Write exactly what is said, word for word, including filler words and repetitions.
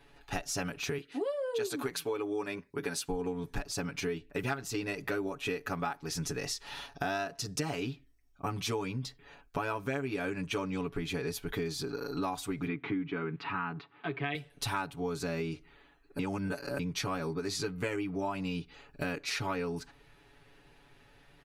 Pet Sematary. Woo! Just a quick spoiler warning. We're going to spoil all of Pet Sematary. If you haven't seen it, go watch it. Come back, listen to this. Uh, today, I'm joined by our very own, and John, you'll appreciate this because uh, last week we did Cujo and Tad. Okay. Tad was a yawn-ing child, but this is a very whiny uh, child.